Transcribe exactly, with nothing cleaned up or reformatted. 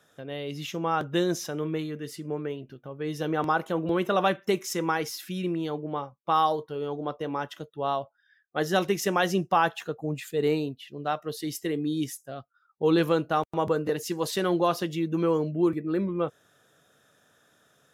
né? Existe uma dança no meio desse momento. Talvez a minha marca, em algum momento, ela vai ter que ser mais firme em alguma pauta, em alguma temática atual, mas ela tem que ser mais empática com o diferente. Não dá para eu ser extremista ou levantar uma bandeira. Se você não gosta de, do meu hambúrguer, não lembro uma...